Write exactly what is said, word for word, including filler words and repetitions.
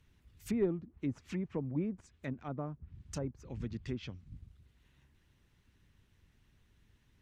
field is free from weeds and other types of vegetation.